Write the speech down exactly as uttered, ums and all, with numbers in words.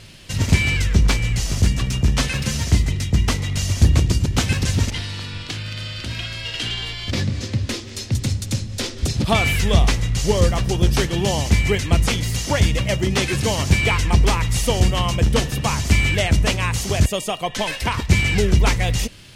Hustler, word, I pull the trigger long, grit my teeth, spray to every nigga's gone. Got my block sewn on my dope spots. Last thing I sweat, so suck a punk cop. Move like a